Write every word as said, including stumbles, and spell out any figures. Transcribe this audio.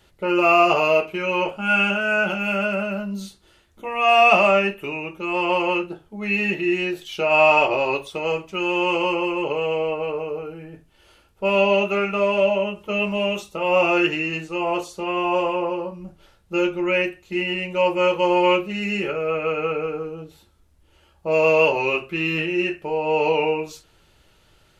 Clap your hands, cry to God with shouts of joy. For the Lord the Most High is awesome, the great King over all the earth. All peoples,